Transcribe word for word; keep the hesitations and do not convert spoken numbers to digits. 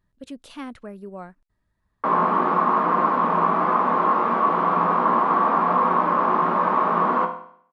but you can't where you are.